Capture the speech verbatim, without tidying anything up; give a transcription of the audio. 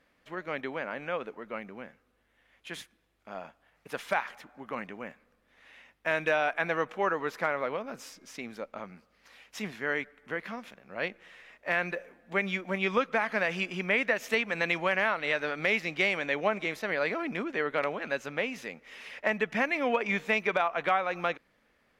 We're going to win. I know that we're going to win. Just, uh, it's a fact we're going to win. And uh, and the reporter was kind of like, well, that seems um, seems very very confident, right? And when you when you look back on that, he he made that statement, and then he went out and he had an amazing game, and they won game seven. You're like, oh, he knew they were going to win. That's amazing. And depending on what you think about a guy like Mike,